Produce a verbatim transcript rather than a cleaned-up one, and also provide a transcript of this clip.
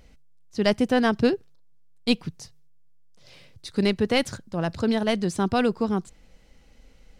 Cela t'étonne un peu ? Écoute. Tu connais peut-être dans la première lettre de saint Paul aux Corinthiens.